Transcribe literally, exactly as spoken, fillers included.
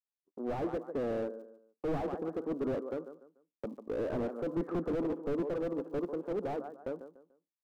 وعايزك هو عايزك ان انت ترد دلوقتي، فاهم؟ طب انا اتصل بيك وانت برضه مش فاضي، فانا برضه مش فاضي، فمش هرد عادي، فاهم؟